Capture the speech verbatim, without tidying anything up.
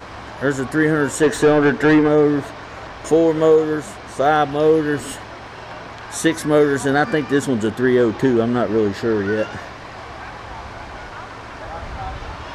There's a three hundred six cylinder, three motors, four motors, five motors, six motors, and I think this one's a three oh two. I'm not really sure yet.